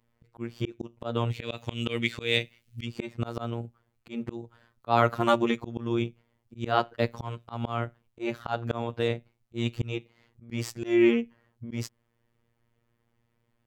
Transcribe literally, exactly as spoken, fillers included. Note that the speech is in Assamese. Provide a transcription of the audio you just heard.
কৃষি উৎপাদন সেৱা খণ্ডৰ বিষয়ে বিশেষ নাজানো, কিন্তু কাৰখানা বুলি ক'বলৈ ইয়াত এখন আমাৰ এই সাত গাঁৱতে এইখিনিত বিছলেৰিৰ বিছ